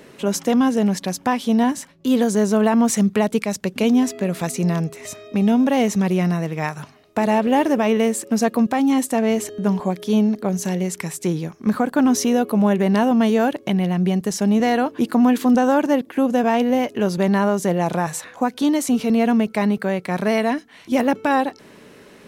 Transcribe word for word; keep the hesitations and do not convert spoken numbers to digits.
los temas de nuestras páginas y los desdoblamos en pláticas pequeñas pero fascinantes. Mi nombre es Mariana Delgado. Para hablar de bailes nos acompaña esta vez don Joaquín González Castillo, mejor conocido como el Venado Mayor en el ambiente sonidero y como el fundador del club de baile Los Venados de la Raza. Joaquín es ingeniero mecánico de carrera y a la par